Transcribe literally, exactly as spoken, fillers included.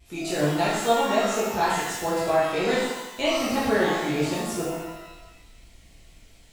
Feature a next level mix of classic sports bar favorites and contemporary creations with